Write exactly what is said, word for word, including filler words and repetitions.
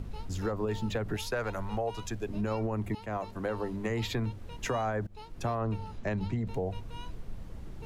This is Revelation chapter seven, a multitude that no one can count, from every nation, tribe, tongue, and people.